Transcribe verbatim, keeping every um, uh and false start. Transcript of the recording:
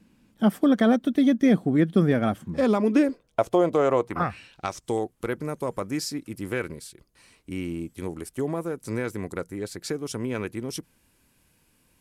Αφού όλα καλά, τότε γιατί έχουμε, γιατί τον διαγράφουμε. Έλα μου ντε. Αυτό είναι το ερώτημα. Α. Αυτό πρέπει να το απαντήσει η κυβέρνηση. Η κοινοβουλευτική ομάδα της Νέας Δημοκρατίας εξέδωσε μία ανακοίνωση